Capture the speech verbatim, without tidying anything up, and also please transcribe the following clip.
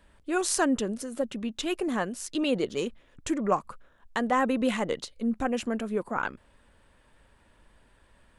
Your sentence is that you be taken hence immediately to the block, and there be beheaded in punishment of your crime.